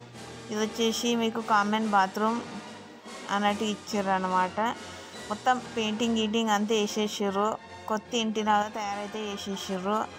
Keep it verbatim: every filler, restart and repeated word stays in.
ఇది వచ్చేసి మీకు కామన్ బాత్రూమ్ అన్నట్టు ఇచ్చారు అన్నమాట. మొత్తం పెయింటింగ్ గీటింగ్ అంతా వేసేసారు. కొత్త ఇంటిలాగా తయారైతే వేసేసారు.